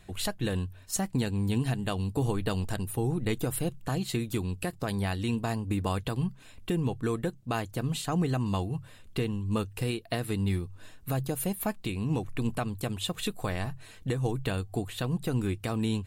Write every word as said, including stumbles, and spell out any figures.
sắc lệnh xác nhận những hành động của Hội đồng thành phố để cho phép tái sử dụng các tòa nhà liên bang bị bỏ trống trên một lô đất ba phẩy sáu mươi lăm mẫu trên McKay Avenue và cho phép phát triển một trung tâm chăm sóc sức khỏe để hỗ trợ cuộc sống cho người cao niên